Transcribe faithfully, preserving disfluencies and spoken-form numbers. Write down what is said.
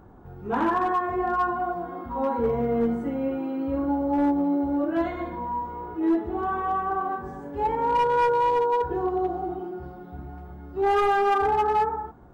Mä jalkojesi juure nyt laskeudun ja